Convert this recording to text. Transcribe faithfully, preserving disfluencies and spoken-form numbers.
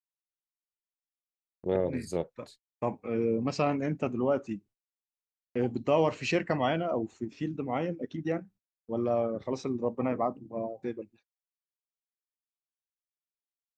اه اتنين. ط- بالظبط. طب آه، مثلا انت دلوقتي آه، بتدور في شركه معينه او في فيلد معين اكيد يعني، ولا خلاص اللي ربنا يبعته هتقبل؟